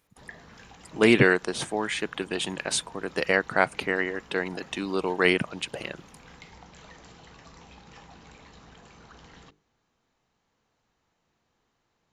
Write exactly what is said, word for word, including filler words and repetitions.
Later, this four-ship division escorted the aircraft carrier during the Doolittle raid on Japan.